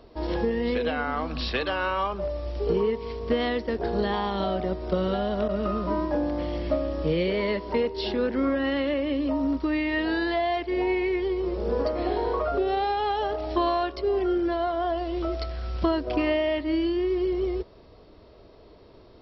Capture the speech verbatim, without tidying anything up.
Sit down, sit down. If there's a cloud above, if it should rain, we'll let it. But for tonight, forget it.